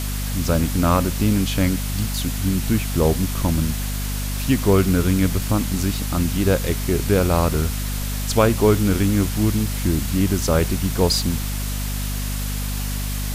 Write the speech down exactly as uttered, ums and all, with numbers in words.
und seine Gnade denen schenkt, die zu ihm durch Glauben kommen. Vier goldene Ringe befanden sich an jeder Ecke der Lade. Zwei goldene Ringe wurden für jede Seite gegossen.